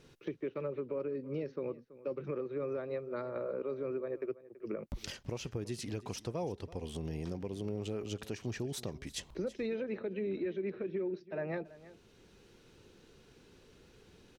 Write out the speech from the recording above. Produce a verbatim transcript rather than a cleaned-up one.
przyspieszone wybory nie są dobrym rozwiązaniem na rozwiązywanie tego typu problemu. Proszę powiedzieć, ile kosztowało to porozumienie, no bo rozumiem, że, że ktoś musiał ustąpić. To znaczy, jeżeli chodzi, jeżeli chodzi o ustalenia,